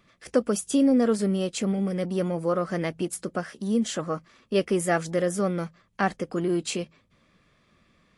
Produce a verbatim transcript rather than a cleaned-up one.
хто постійно не розуміє, чому ми не б'ємо ворога на підступах, і іншого, який завжди резонно, артикулюючи